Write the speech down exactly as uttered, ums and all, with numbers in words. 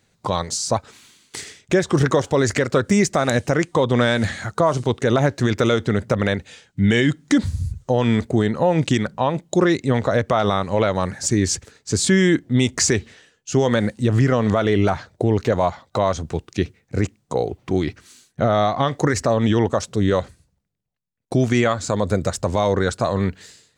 kanssa. Keskusrikospoliisi kertoi tiistaina, että rikkoutuneen kaasuputken lähettyviltä löytynyt tämmöinen möykky on kuin onkin ankkuri, jonka epäillään olevan siis se syy, miksi Suomen ja Viron välillä kulkeva kaasuputki rikkoutui. Ää, ankkurista on julkaistu jo kuvia, samaten tästä vauriosta on